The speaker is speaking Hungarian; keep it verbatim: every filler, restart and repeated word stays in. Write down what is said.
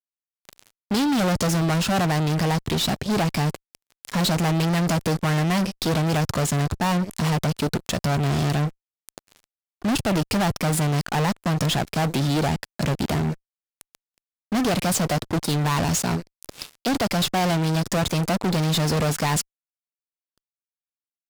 Mi mielőtt azonban sorra vennénk a legfrissebb híreket, ha esetleg még nem tették volna meg, kérem iratkozzanak fel a Hetek YouTube csatornájára. Most pedig következzenek a legfontosabb keddi hírek röviden. Megérkezhetett Putyin válasza. Érdekes fejlemények történtek ugyanis az orosz gáz